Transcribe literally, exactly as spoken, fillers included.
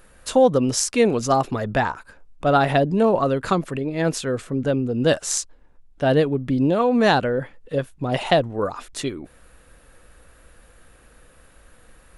told them the skin was off my back, but I had no other comforting answer from them than this, that it would be no matter if my head were off too.